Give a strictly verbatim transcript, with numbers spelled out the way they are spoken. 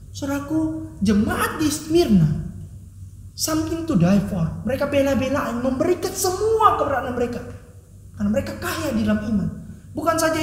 Saudaraku, jemaat di Smyrna, something to die for. Mereka bela-belaan memberikan semua keberadaan mereka. Karena mereka kaya di dalam iman. Bukan saja